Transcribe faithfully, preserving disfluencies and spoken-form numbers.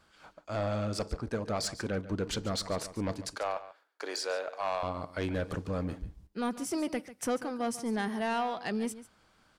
zapeklité otázky, které bude před nás klát klimatická krize a, a jiné problémy. No a ty si mi tak celkom vlastne nahral a mne